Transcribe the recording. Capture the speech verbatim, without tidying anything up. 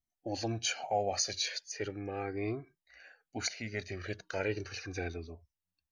уламж ов асаж Цэрмаагийн бүслэхийгээр тэврэхэд гарыг нь түлхэн зайлуулав.